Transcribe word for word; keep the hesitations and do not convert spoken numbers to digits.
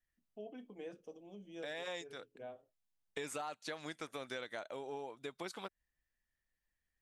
público mesmo, todo mundo via as É, besteiras então. que criava. Exato, tinha muita tonteira, cara. O, o- depois que eu